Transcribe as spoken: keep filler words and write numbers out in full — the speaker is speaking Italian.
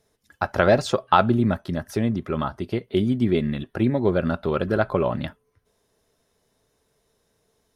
Attraverso abili macchinazioni diplomatiche egli divenne il primo governatore della colonia.